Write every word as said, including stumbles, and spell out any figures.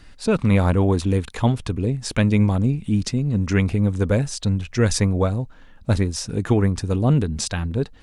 Certainly I had always lived comfortably, spending money, eating and drinking of the best, and dressing well, that is, according to the London standard.